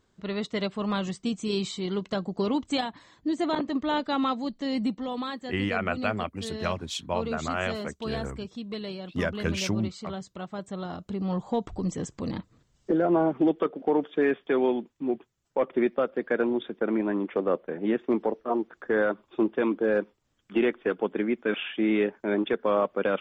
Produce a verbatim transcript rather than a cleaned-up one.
privește reforma justiției și lupta cu corupția, nu se va întâmpla că am avut diplomați atât de buni cât au reușit să spoiască hibele, iar problemele vor ieși la suprafață la primul hop, cum se spune. Ileana, lupta cu corupția este o, o activitate care nu se termină niciodată. Este important că suntem pe direcția potrivită și începe a apărea